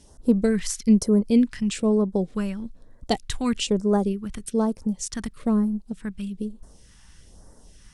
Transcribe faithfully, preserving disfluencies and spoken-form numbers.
he burst into an uncontrollable wail that tortured Letty with its likeness to the crying of her baby.